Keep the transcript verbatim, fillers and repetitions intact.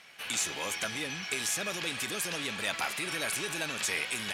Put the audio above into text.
Y su voz también, el sábado veintidós de noviembre a partir de las diez de la noche en la